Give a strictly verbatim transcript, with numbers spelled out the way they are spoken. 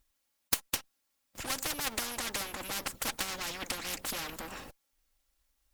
Puothe madongo dongo mag kahawa yudore Kiambu.